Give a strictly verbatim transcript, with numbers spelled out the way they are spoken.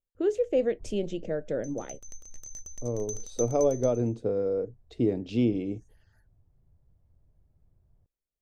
Who's your favorite T N G character and why? Oh, so how I got into T N G